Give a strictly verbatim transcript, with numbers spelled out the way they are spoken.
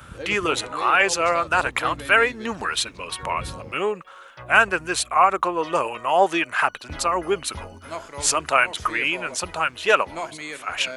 Dealers in eyes are on that account very numerous in most parts of the moon, and in this article alone all the inhabitants are whimsical, sometimes green and sometimes yellow is the fashion.